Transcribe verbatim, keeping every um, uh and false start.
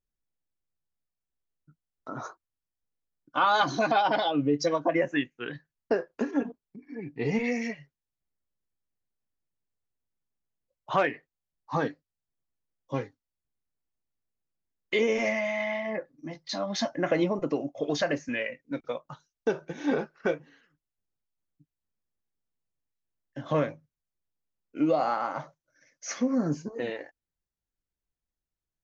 ああー、めっちゃわかりやすいっす。ええはい。はい。はい。ええめっちゃおしゃ、なんか日本だとこうおしゃれですね。なんかはい。うわー、そうなんですね。